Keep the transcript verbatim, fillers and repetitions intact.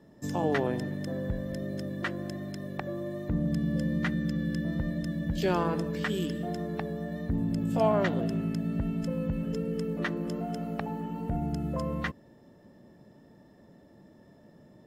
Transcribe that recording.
Owen. John P. Farley.